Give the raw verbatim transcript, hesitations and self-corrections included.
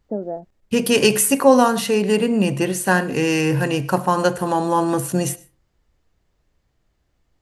tabii. Peki eksik olan şeylerin nedir? Sen e, hani kafanda tamamlanmasını